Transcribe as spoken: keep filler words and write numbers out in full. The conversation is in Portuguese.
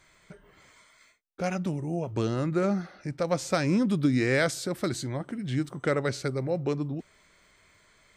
O cara adorou a banda, ele tava saindo do Yes, eu falei assim, não acredito que o cara vai sair da maior banda do mundo